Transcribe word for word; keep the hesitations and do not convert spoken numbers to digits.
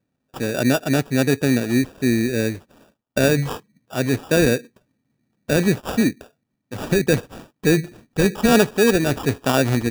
So, and, that, and that's another thing that we see is eggs, I just say it, eggs is cheap. There's, there's, there's not a food in exercise